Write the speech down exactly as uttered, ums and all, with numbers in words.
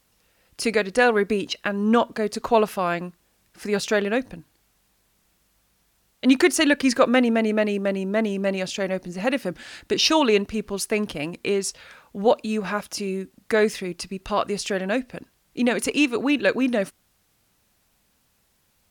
to go to Delray Beach and not go to qualifying for the Australian Open. And you could say, look, he's got many, many, many, many, many, many Australian Opens ahead of him. But surely in people's thinking is what you have to go through to be part of the Australian Open. You know, it's even, we look, we know